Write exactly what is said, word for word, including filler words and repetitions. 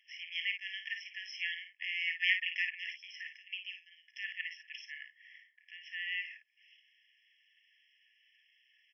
Si viene con otra situación, eh, voy a aplicar un registro cognitivo-conductual con esa persona. Entonces...